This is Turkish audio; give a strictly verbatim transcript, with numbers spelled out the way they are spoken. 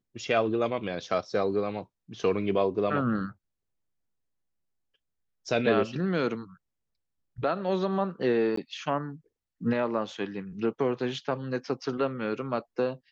bir şey algılamam yani şahsi algılamam. Bir sorun gibi algılamam. Hmm. Sen ne Ya diyorsun? bilmiyorum. Ben o zaman e, şu an ne yalan söyleyeyim. Röportajı tam net hatırlamıyorum. Hatta